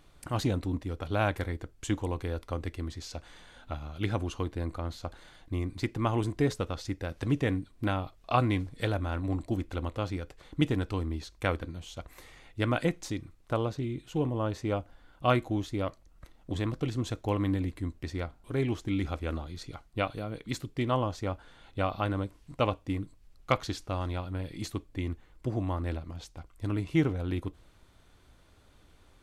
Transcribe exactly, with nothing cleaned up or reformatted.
asiantuntijoita, lääkäreitä, psykologeja, jotka on tekemisissä äh, lihavuushoitajien kanssa, niin sitten mä halusin testata sitä, että miten nämä Annin elämään mun kuvittelemat asiat, miten ne toimisi käytännössä. Ja mä etsin tällaisia suomalaisia aikuisia, useimmat oli semmoisia kolminelikymppisiä, reilusti lihavia naisia. Ja, ja istuttiin alas ja, ja aina me tavattiin kaksistaan ja me istuttiin puhumaan elämästä. Ja ne oli hirveän liikut.